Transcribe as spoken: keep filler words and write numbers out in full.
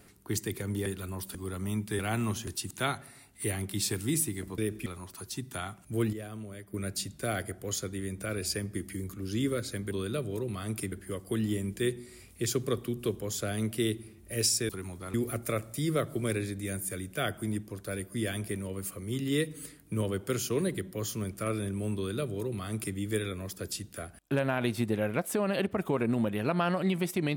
Queste cambie la nostra sicuramente saranno la città e anche i servizi che potrebbe più la nostra città. Vogliamo ecco, una città che possa diventare sempre più inclusiva, sempre più del lavoro, ma anche più accogliente e soprattutto possa anche essere più attrattiva come residenzialità, quindi portare qui anche nuove famiglie, nuove persone che possono entrare nel mondo del lavoro ma anche vivere la nostra città. L'analisi della relazione ripercorre numeri alla mano gli investimenti